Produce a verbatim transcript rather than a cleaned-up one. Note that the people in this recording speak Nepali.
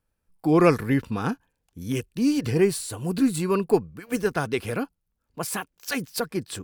कोरल रिफमा यति धेरै समुद्री जीवनको विविधता देखेर म साँच्चै चकित छु।